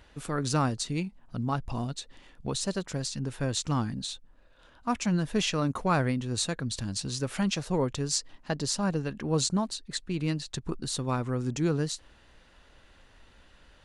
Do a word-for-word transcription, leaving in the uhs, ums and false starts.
for anxiety, on my part, was set at rest in the first lines. After an official inquiry into the circumstances, the French authorities had decided that it was not expedient to put the survivor of the duelist